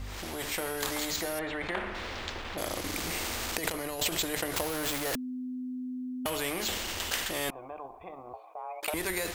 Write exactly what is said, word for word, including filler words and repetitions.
which are these guys right here. Um, they come in all sorts of different colors. You get housings and the metal pins. You can either get